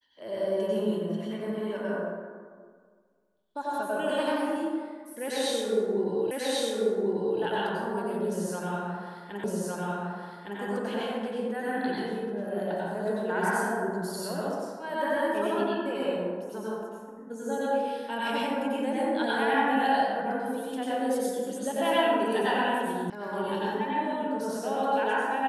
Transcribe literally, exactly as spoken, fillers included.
آه، دي جميلة، دي فكرة جميلة أوي. تحفة، كل حاجة فيه فريش وفريش و... لا طعمه جميل الصراحة. أنا كنت بحب جدا أجيب آه، أفوكادو بالعسل والمكسرات، وده يعني بتاعي بالظبط بالظبط. أنا بحب جدا، أي نعم لا برضه في كالوريز كتير، بس ده فعلا بيتقل على الفري. اه يعني الأفوكادو والمكسرات والعسل